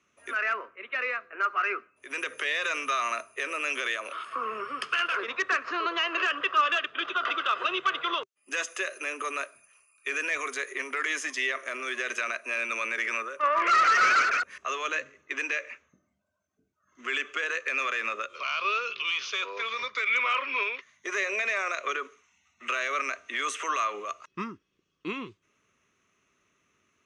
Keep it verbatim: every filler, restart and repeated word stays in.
അറിയാമോ? എനിക്കറിയാം. എന്നാ പറയൂ. ഇതിന്റെ പേരെന്താണ് എന്ന് നിങ്ങൾക്ക് അറിയാമോ? എനിക്ക് ടെൻഷൻ ഒന്നും, ഞാൻ രണ്ട് കാലം അടുപ്പിച്ച് കത്തിക്കിട്ടോ, അപ്പൊ നീ പഠിക്കുള്ളൂ. ജസ്റ്റ് നിങ്ങൾക്കൊന്ന് ഇതിനെ കുറിച്ച് ഇൻട്രൊഡ്യൂസ് ചെയ്യാം എന്ന് വിചാരിച്ചാണ് ഞാൻ ഇന്ന് വന്നിരിക്കുന്നത്. അതുപോലെ ഇതിന്റെ വിളിപ്പേര് എന്ന് പറയുന്നത്, ഇത് എങ്ങനെയാണ് ഒരു ഡ്രൈവറിന് യൂസ്ഫുൾ ആവുക?